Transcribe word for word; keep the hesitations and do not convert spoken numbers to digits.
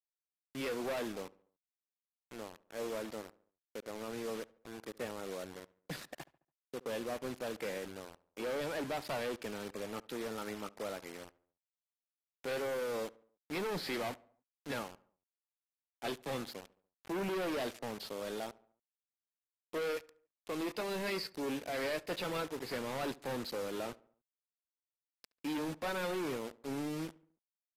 Y Eduardo. No, Eduardo no. Yo tengo un amigo que, que se llama Eduardo. Después él va a pensar que él no. Y obviamente él va a saber que no, porque no estudió en la misma escuela que yo. Pero, you know, sí va. No. Alfonso. Julio y Alfonso, ¿verdad? Pues, cuando yo estaba en high school, había este chamaco que se llamaba Alfonso, ¿verdad? Y un pana mío, un,